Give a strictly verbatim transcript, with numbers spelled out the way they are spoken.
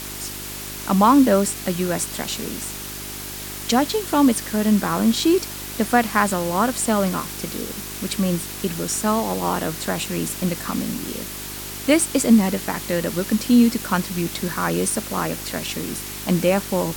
among those are U S Treasuries. Judging from its current balance sheet, the Fed has a lot of selling off to do, which means it will sell a lot of Treasuries in the coming year. This is another factor that will continue to contribute to higher supply of Treasuries and therefore